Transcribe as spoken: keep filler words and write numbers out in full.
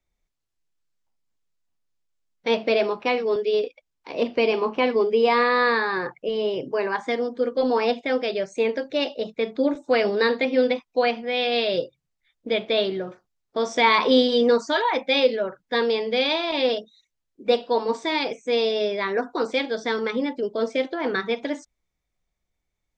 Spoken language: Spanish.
Esperemos que algún día, esperemos que algún día eh, vuelva a ser un tour como este, aunque yo siento que este tour fue un antes y un después de, de Taylor. O sea, y no solo de Taylor, también de, de cómo se, se dan los conciertos. O sea, imagínate un concierto de más de tres